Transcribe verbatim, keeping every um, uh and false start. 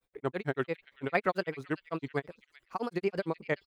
Right representative was grouped from the How much did the other monkey get?